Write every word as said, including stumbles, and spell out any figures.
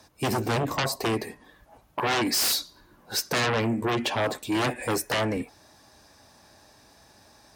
It then hosted "Grease", starring Richard Gere as Danny.